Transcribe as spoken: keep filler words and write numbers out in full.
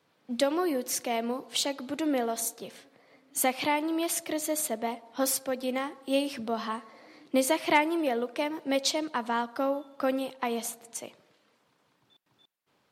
Domu judskému však budu milostiv. Zachráním je skrze sebe, Hospodina, jejich Boha, nezachráním je lukem, mečem a válkou, koni a jezdci.